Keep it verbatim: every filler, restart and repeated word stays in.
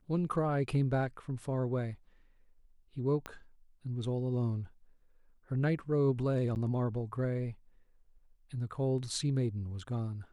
One cry came back from far away. He woke and was all alone. Her night robe lay on the marble grey, and the cold sea maiden was gone.